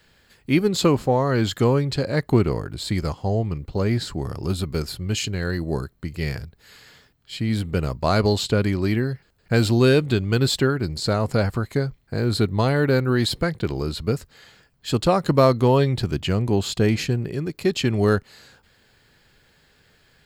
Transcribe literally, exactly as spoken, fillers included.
even so far as going to Ecuador to see the home and place where Elizabeth's missionary work began. She's been a Bible study leader, has lived and ministered in South Africa, has admired and respected Elizabeth. She'll talk about going to the jungle station in the kitchen where